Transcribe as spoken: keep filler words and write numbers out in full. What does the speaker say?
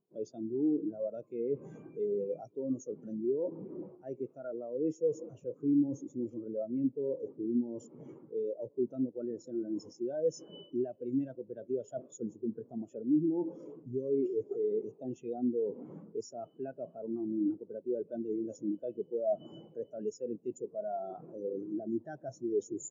Paysandú, la verdad que eh, a todos nos sorprendió, hay que estar al lado de ellos. Ayer fuimos, hicimos un relevamiento, estuvimos eh, auscultando cuáles eran las necesidades. La primera cooperativa ya solicitó un préstamo ayer mismo y hoy este, están llegando esas placas para una, una cooperativa del plan de vivienda sindical que pueda restablecer el techo para eh, la mitad casi de sus